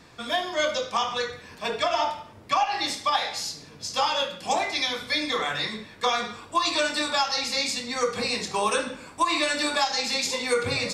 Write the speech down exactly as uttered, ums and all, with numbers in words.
A member of the public had got up, got in his face, started pointing a finger at him, going, "What are you going to do about these Eastern Europeans, Gordon? What are you going to do about these Eastern Europeans?"